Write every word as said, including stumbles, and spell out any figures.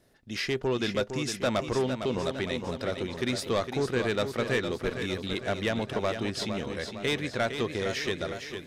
Discepolo del Battista, ma pronto, non appena incontrato il Cristo, a correre dal fratello per dirgli: abbiamo trovato il Signore. È il ritratto che esce dalla